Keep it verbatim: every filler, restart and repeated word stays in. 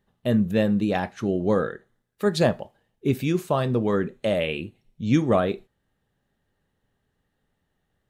and then the actual word. For example, if you find the word a, you write